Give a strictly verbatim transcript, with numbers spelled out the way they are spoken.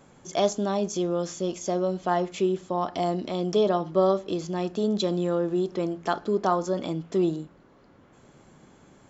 S nine zero six seven five three four M and date of birth is nineteen January two thousand three.